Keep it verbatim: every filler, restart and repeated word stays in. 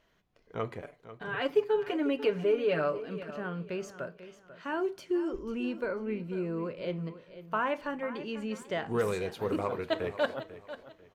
Okay. Uh, I think I'm going to make a video and put it on Facebook. How to leave a review in five hundred easy steps. Really, that's what about what it takes.